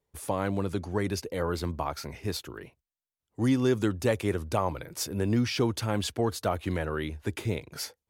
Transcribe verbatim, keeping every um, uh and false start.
Find one of the greatest eras in boxing history. Relive their decade of dominance in the new Showtime sports documentary, The Kings.